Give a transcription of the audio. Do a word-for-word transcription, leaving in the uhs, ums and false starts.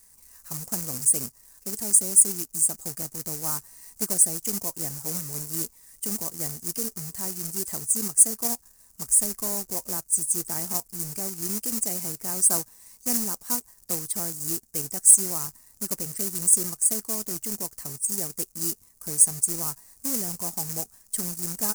坎昆龍城。路透社四月二十號嘅報導話，呢個使中國人好唔滿意，中國人已經唔太願意投資墨西哥。墨西哥國立自治大學研究院經濟系教授恩納克·杜塞爾彼得斯話：呢個並非顯示墨西哥對中國投資有敵意，佢甚至話呢兩個項目從嚴格